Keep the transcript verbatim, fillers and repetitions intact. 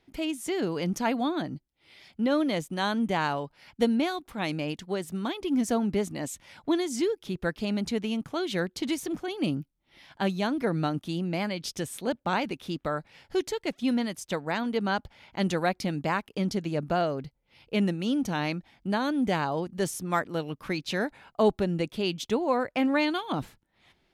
Peizu in Taiwan. Known as Nandao, the male primate was minding his own business when a zookeeper came into the enclosure to do some cleaning. A younger monkey managed to slip by the keeper, who took a few minutes to round him up and direct him back into the abode. In the meantime, Nandao, the smart little creature, opened the cage door and ran off.